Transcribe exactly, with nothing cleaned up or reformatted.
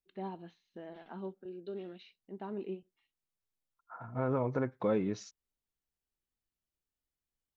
بتاع بس آه، اهو الدنيا ماشيه. انت عامل ايه؟ انا زي ما قلت لك كويس.